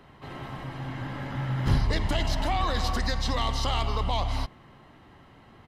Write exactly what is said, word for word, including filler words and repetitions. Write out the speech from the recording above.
It takes courage to get you outside of the bar.